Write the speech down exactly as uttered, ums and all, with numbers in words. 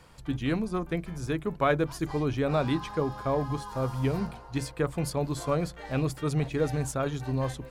Despedimos, eu tenho que dizer que o pai da psicologia analítica, o Carl Gustav Jung, disse que a função dos sonhos é nos transmitir as mensagens do nosso